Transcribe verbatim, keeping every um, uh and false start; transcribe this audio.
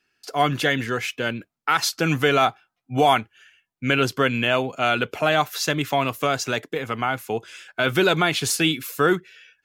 I'm James Rushton. Aston Villa one, Middlesbrough nil. Uh, the playoff semi-final first leg, bit of a mouthful. Uh, Villa managed to see it through.